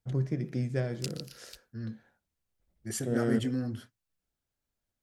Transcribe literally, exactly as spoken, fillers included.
La beauté des paysages, Mmh. Les sept merveilles du heu monde.